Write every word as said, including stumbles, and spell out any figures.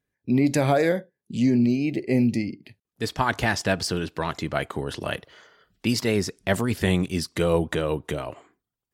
Need to hire? You need Indeed. This podcast episode is brought to you by Coors Light. These days, everything is go, go, go.